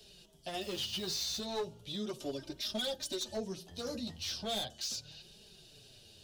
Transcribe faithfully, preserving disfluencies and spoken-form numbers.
And it's just so beautiful. Like the tracks, there's over thirty tracks